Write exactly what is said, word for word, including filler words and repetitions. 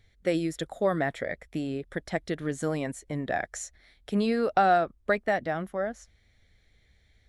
they used a core metric, the Protected Resilience Index. Can you uh, break that down for us?